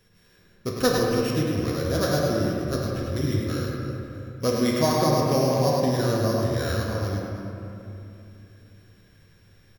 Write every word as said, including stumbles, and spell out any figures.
The privilege of speaking with her. Never had the privilege of meeting her. But we talked on the phone, off the air, and on the air.